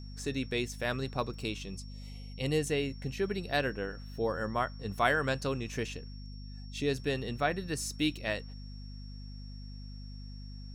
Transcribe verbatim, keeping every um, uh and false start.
City-based Family Publications and is a contributing editor for Environmental Nutrition. She has been invited to speak at